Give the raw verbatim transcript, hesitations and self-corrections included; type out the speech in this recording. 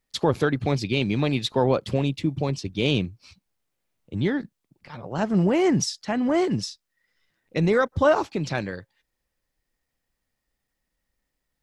score thirty points a game. You might need to score, what, twenty-two points a game. And you're got eleven wins, ten wins. And they're a playoff contender.